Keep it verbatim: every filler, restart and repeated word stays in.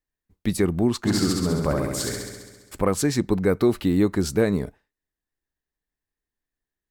Петербургской сыскной полиции. В процессе подготовки ее к изданию